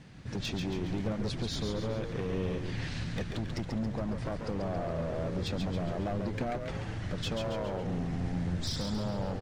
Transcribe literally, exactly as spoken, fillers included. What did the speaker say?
di grande spessore e, e tutti comunque hanno fatto la, diciamo, la, l'Audi Cup, perciò mh, sono